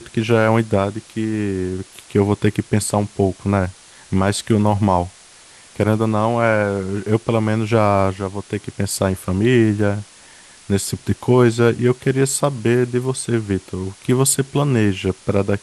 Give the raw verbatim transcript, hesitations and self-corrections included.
que já é uma idade que, que eu vou ter que pensar um pouco, né? Mais que o normal. Querendo ou não, é, eu pelo menos já, já vou ter que pensar em família, nesse tipo de coisa. E eu queria saber de você, Vitor, o que você planeja para daqui